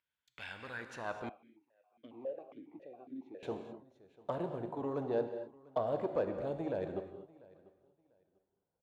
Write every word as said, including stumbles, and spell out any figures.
Spammer അയച്ച ആപ്പിൽ click ചെയ്തതിനു ശേഷം അരമണിക്കൂറോളം ഞാൻ ആകെ പരിഭ്രാന്തിയിലായിരുന്നു.